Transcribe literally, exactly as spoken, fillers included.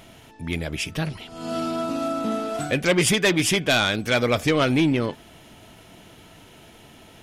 viene a visitarme. Entre visita y visita, entre adoración al niño